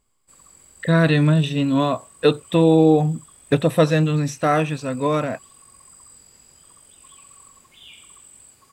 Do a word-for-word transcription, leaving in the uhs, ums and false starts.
Cara, eu imagino, ó, eu tô, eu tô fazendo uns estágios agora